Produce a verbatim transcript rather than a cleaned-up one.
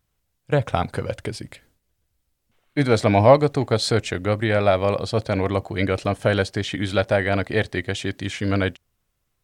Reklám következik. Üdvözlöm a hallgatókat, Szörcsök Gabriellával, az Atenor lakóingatlan fejlesztési üzletágának értékesítési menedzser